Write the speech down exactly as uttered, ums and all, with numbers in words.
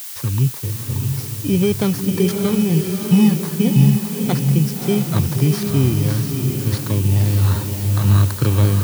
События. И вы там с Никой исполняете? Нет, нет, нет. А в принципе, а в принципе я исполняю. Она открывает